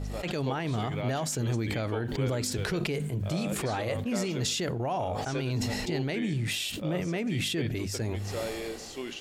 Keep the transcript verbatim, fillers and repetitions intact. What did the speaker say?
Like Omaima, Nelson, who we covered, who likes to cook it and deep fry it, he's eating the shit raw. I mean, Jen, maybe you sh- maybe you should be saying.